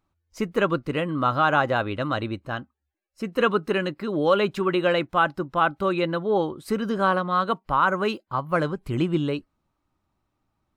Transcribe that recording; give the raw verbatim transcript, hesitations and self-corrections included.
சித்திரபுத்திரன் மகாராஜாவிடம் அறிவித்தான். சித்திரபுத்திரனுக்கு ஓலைச்சுவடிகளை பார்த்து பார்த்தோ என்னவோ சிறிது காலமாக பார்வை அவ்வளவு தெளிவில்லை.